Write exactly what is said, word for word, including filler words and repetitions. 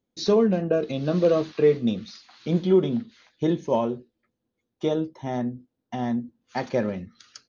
Sold under a number of trade names, including Hilfol, Kelthane and Acheron.